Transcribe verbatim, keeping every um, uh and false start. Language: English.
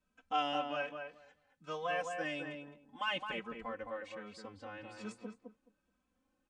Uh, but the last thing, my favorite part of our show sometimes, just the